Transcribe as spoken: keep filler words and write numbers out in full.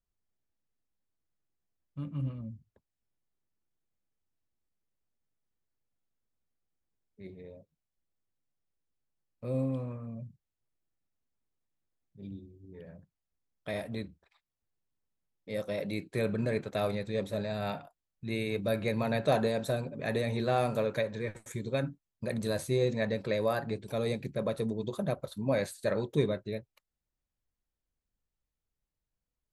Mm-mm. Iya. Oh, iya. Kayak di ya kayak detail bener itu tahunya itu ya misalnya di bagian mana itu ada yang misalnya ada yang hilang kalau kayak di review itu kan nggak dijelasin nggak ada yang kelewat gitu kalau yang kita baca buku itu kan dapat semua ya secara utuh ya berarti kan.